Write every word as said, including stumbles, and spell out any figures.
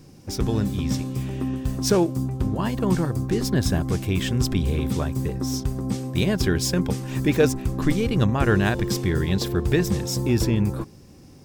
Accessible and easy. So why don't our business applications behave like this? The answer is simple, because creating a modern app experience for business is incredible.